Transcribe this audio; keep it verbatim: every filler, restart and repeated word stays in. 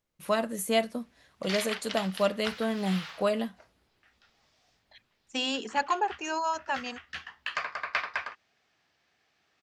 Fuerte, ¿cierto? Hoy ya se ha hecho tan fuerte esto en las escuelas. Sí, se ha convertido también